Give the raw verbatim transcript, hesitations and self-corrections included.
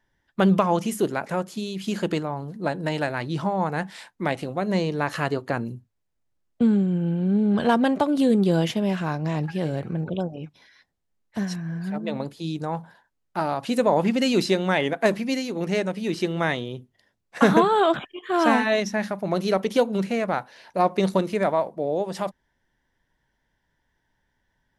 มันเบาที่สุดละเท่าที่พี่เคยไปลองในหลายๆยี่ห้อนะหมายถึงว่าในราคาเดียวกันอืมแล้วมันต้องยืนเยอะใช่ไหมคะงานพี่เอิร์ธมันก็เลยอ่าครับอย่างบางทีเนาะเอ่อพี่จะบอกว่าพี่ไม่ได้อยู่เชียงใหม่นะเออพี่ไม่ได้อยู่กรุงเทพนะพี่อยู่เชียงใหม่ อ๋อโอเคค่ะ ใช่ใช่ครับผมบางทีเราไปเที่ยวกรุงเทพอ่ะเราเป็นคนที่แบบว่าโอ้ชอบ